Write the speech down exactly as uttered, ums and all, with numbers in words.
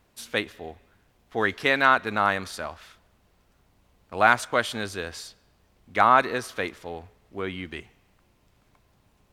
is faithful, for he cannot deny himself. The last question is this: God is faithful, will you be?